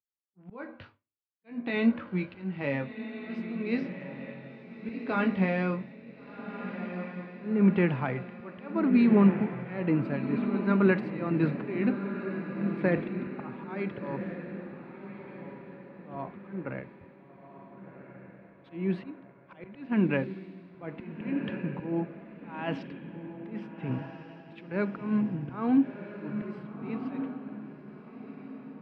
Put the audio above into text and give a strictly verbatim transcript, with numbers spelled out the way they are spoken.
What content we can have? First thing is, we can't have unlimited height. Whatever we want to add inside this, for example, let's say on this grid, I'm setting a height of uh, one hundred. So you see, height is one hundred, but it didn't go past this thing. It should have come down to this page section.